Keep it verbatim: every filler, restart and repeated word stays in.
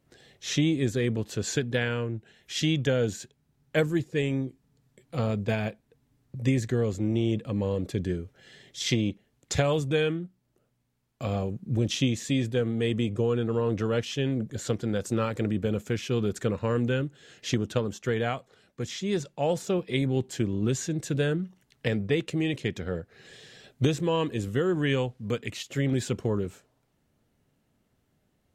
She is able to sit down. She does everything uh, that these girls need a mom to do. She tells them uh, when she sees them maybe going in the wrong direction, something that's not going to be beneficial, that's going to harm them. She will tell them straight out. But she is also able to listen to them, and they communicate to her. This mom is very real, but extremely supportive.